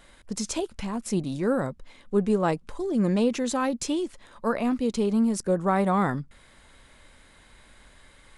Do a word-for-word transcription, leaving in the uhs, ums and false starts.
But to take Patsy to Europe would be like pulling the Major's eye teeth or amputating his good right arm.